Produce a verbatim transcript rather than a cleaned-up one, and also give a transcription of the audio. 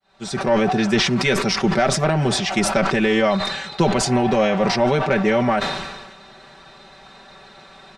Susikrovė trisdešimties taškų persvarą, mūsiškiai stabtelėjo. Tuo pasinaudoję varžovai pradėjo matyti.